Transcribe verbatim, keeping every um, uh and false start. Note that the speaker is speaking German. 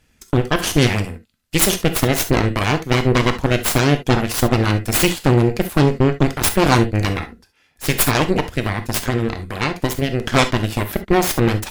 und Abschnierungen. Diese Spezialisten am Berg werden bei der Polizei durch sogenannte Sichtungen gefunden und Aspiranten genannt. Sie zeigen ihr privates Können am Berg, das neben körperlicher Fitness und